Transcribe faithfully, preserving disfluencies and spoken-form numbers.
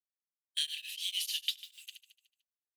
Un levier se trouve.